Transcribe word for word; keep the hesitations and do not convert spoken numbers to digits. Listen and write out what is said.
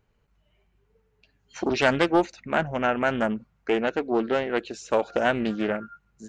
فروشنده گفت: من هنرمندم. قیمت گلدانی را که ساخته ام می گیرم.